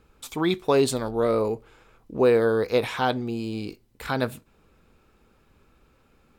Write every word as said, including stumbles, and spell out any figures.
three plays in a row where it had me kind of